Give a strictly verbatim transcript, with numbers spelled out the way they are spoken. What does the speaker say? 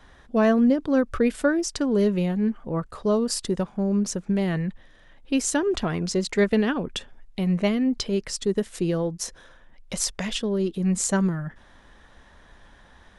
While Nibbler prefers to live in or close to the homes of men, he sometimes is driven out and then takes to the fields, especially in summer.